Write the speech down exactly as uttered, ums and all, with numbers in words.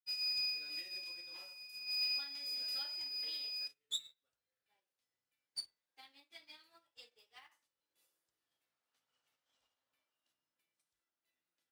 El ambiente un poquito más. Cuando el sensor se enfríe. También tenemos el de gas.